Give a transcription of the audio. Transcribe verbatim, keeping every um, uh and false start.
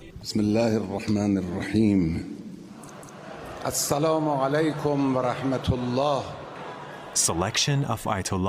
بسم الله الرحمن الرحیم. السلام علیکم و رحمت الله. Selection of Ayatollah